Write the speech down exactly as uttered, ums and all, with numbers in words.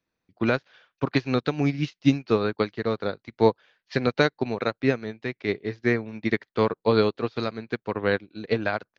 películas, porque se nota muy distinto de cualquier otra. Tipo, se nota como rápidamente que es de un director o de otro solamente por ver l el arte.